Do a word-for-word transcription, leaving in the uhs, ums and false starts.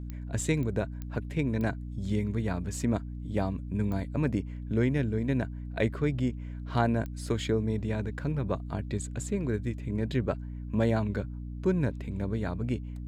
ꯑꯁꯦꯡꯕꯗ ꯍꯛꯊꯦꯡꯅꯅ ꯌꯦꯡꯕ ꯌꯥꯕꯁꯤꯃ ꯌꯥꯝ ꯅꯨꯡꯉꯥꯏ ꯑꯃꯗꯤ ꯂꯣꯏꯅ ꯂꯣꯏꯅꯅ ꯑꯩꯈꯣꯏꯒꯤ ꯍꯥꯟꯅ ꯁꯣꯁꯤꯌꯦꯜ ꯃꯦꯗꯤꯌꯥꯗ ꯈꯪꯅꯕ ꯑꯥꯔꯇꯤꯁ ꯑꯁꯦꯡꯕꯗꯗꯤ ꯊꯦꯡꯅꯗ꯭ꯔꯤꯕ ꯃꯌꯥꯝꯒ ꯄꯨꯟꯅ ꯊꯦꯡꯅꯕ ꯌꯥꯕꯒꯤ